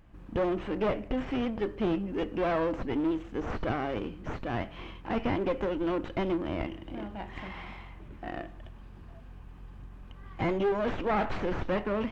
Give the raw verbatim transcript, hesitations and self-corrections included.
Don't forget to feed the pig that dwells beneath the sty. Sty. I can't get those notes anywhere. No, that's okay. Uh, and you must watch the speckled